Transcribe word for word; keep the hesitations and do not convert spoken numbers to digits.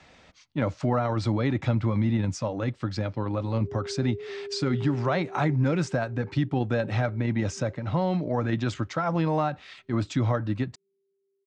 you know, four hours away to come to a meeting in Salt Lake, for example, or let alone Park City. So you're right. I've noticed that, that people that have maybe a second home or they just were traveling a lot, it was too hard to get to